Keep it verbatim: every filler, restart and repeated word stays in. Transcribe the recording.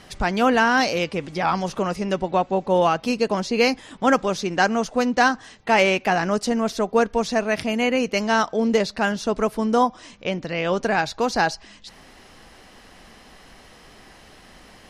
española eh, que ya vamos conociendo poco a poco aquí, que consigue, bueno, pues sin darnos cuenta, que eh, cada noche nuestro cuerpo se regenere y tenga un descanso profundo, entre otras cosas.